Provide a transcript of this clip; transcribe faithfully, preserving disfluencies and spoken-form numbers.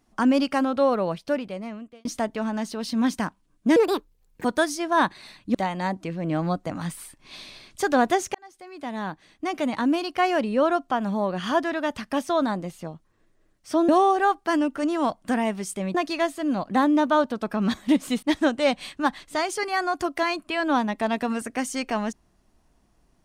アメリカの道路を一人でね運転したっていう話をしました。なので今年は良いなっていうふうに思ってます。ちょっと私からしてみたらなんかねアメリカよりヨーロッパの方がハードルが高そうなんですよ。そのヨーロッパの国をドライブしてみた気がするの。ランナバウトとかもあるし、なのでまあ最初にあの都会っていうのはなかなか難しいかもしれない。